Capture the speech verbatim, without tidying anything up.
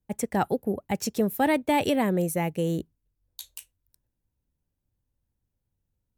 a cika uku a cikin farar da'ira mai zagaye.